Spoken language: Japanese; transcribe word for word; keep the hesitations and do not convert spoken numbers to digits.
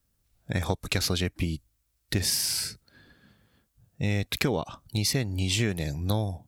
えー、ホップキャスト ジェーピー です。えーと、今日はにせんにじゅうねんの